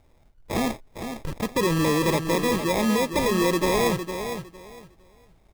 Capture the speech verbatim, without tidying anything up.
பக்கத்து ரூம்ல ஊதுற போது என் மூக்கல ஏறுதோ